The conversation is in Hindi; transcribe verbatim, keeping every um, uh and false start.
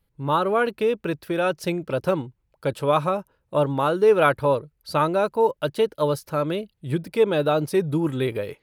मारवाड़ के पृथ्वीराज सिंह प्रथम, कछवाहा और मालदेव राठौर सांगा को अचेत अवस्था में युद्ध के मैदान से दूर ले गए।